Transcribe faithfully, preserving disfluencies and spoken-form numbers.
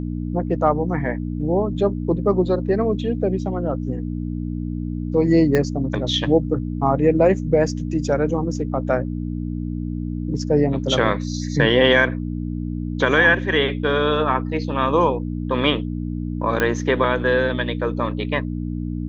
ना किताबों में है। वो जब खुद पे गुजरती है ना वो चीज तभी समझ आती है। तो ये ये इसका मतलब अच्छा। वो, हाँ, रियल लाइफ बेस्ट टीचर है जो हमें सिखाता है, इसका ये मतलब है। अच्छा सही है यार। चलो हाँ यार फिर एक अ, आखिरी सुना दो तुम ही, और इसके बाद अ, मैं निकलता हूँ, ठीक है।